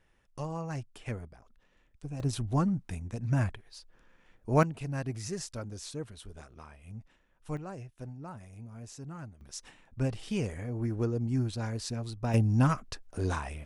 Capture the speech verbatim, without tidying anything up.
all I care about, for that is one thing that matters. One cannot exist on the surface without lying, for life and lying are synonymous. But here we will amuse ourselves by not lying.